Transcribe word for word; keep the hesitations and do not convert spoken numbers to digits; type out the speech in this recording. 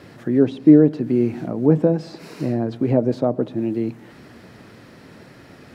for your Spirit to be uh, with us as we have this opportunity